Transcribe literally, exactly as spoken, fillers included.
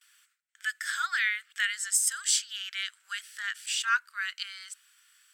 The color that is associated with that chakra is